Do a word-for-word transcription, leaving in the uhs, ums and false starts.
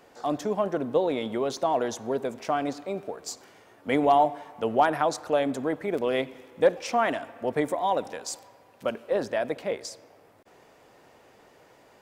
on two hundred billion U S dollars worth of Chinese imports. Meanwhile, the White House claimed repeatedly that China will pay for all of this. But is that the case?